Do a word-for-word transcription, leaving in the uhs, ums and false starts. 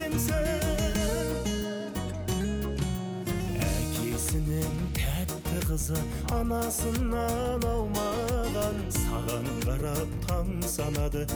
Әкесінің тәтті қызы анасынан аумаған, саған қарап тамсанады